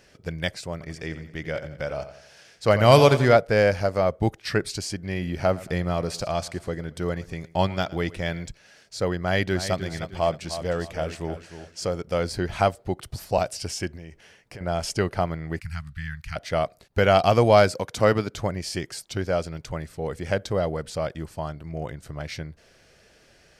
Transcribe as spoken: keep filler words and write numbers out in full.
the next one is even bigger and better. So I know a lot of you out there have uh, booked trips to Sydney. You have emailed us to ask if we're going to do anything on that weekend. So we may do something in a pub, just very casual, so that those who have booked flights to Sydney can uh, still come and we can have a beer and catch up. But uh, otherwise, October the twenty-sixth, two thousand twenty-four, if you head to our website, you'll find more information.